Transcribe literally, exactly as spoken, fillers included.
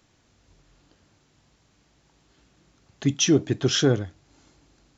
ты че петушара